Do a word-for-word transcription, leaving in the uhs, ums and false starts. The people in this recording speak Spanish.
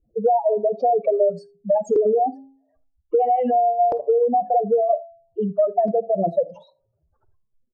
ya el hecho de que los brasileños tienen un aprecio importante por nosotros.